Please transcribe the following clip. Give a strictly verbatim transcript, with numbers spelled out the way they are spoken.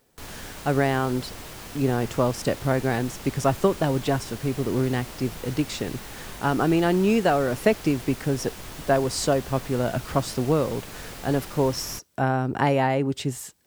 around, you know, twelve-step programs, because I thought they were just for people that were in active addiction. Um, I mean, I knew they were effective because it, they were so popular across the world. And of course, um, A A, which is